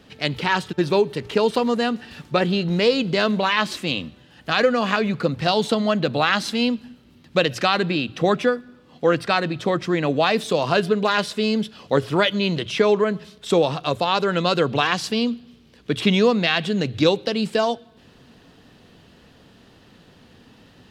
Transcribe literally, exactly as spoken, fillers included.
and cast his vote to kill some of them, but he made them blaspheme. Now, I don't know how you compel someone to blaspheme, but it's got to be torture, or it's got to be torturing a wife, so a husband blasphemes, or threatening the children, so a, a father and a mother blaspheme. But can you imagine the guilt that he felt?